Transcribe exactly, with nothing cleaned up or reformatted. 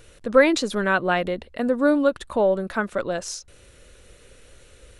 The branches were not lighted, and the room looked cold and comfortless.